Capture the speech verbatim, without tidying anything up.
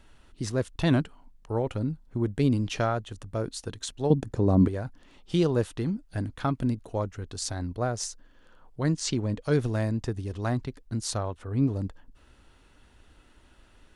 His lieutenant, Broughton, who had been in charge of the boats that explored the Columbia, here left him and accompanied Quadra to San Blas, whence he went overland to the Atlantic and sailed for England.